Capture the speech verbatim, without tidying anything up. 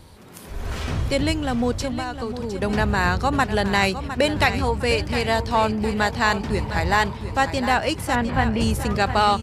Tiến Linh là một trong ba cầu thủ Đông Nam Á góp mặt lần này, bên cạnh hậu vệ Therathon Bumathan tuyển Thái Lan và tiền đạo Iksan Fandi Singapore.